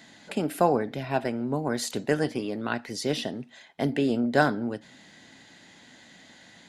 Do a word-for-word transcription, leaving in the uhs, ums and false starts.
looking forward to having more stability in my position and being done with